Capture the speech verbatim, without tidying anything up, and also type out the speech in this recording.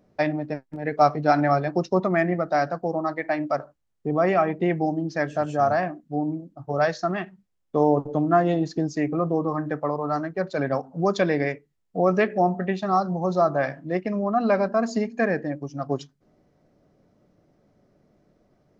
Line में थे, मेरे काफी जानने वाले हैं, कुछ को तो मैंने ही बताया था कोरोना के टाइम पर कि भाई आईटी बूमिंग सेक्टर जा अच्छा। रहा है, बूमिंग हो रहा है इस समय, तो तुम ना ये स्किल सीख लो, दो दो घंटे पढ़ो रोजाना के, और चले जाओ। वो चले गए। और देख कंपटीशन आज बहुत ज्यादा है, लेकिन वो ना लगातार सीखते रहते हैं कुछ ना कुछ।